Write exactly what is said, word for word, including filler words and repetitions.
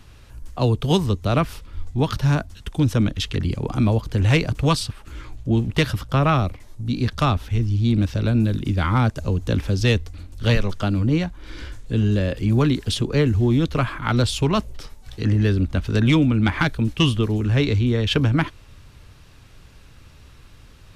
أو تغض الطرف، وقتها تكون ثم إشكالية. وأما وقت الهيئة توصف وتاخذ قرار بإيقاف هذه مثلا الإذاعات أو التلفزات غير القانونية، يولي السؤال هو يطرح على السلطات اللي لازم تنفذ. اليوم المحاكم تصدر والهيئة هي شبه محكمة